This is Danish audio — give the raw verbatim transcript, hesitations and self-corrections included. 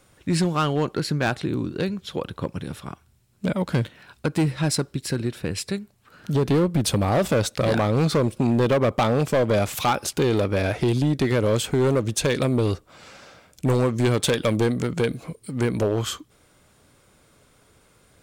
ligesom rende rundt og se mærkeligt ud, ikke? Jeg tror, det kommer derfra. Ja, okay. Og det har så bidt sig lidt fast, ikke? Ja, det er jo bidt så meget fast. Der er ja. jo mange, som netop er bange for at være frelste eller være hellige. Det kan du også høre, når vi taler med nogle, vi har talt om, hvem, hvem, hvem vores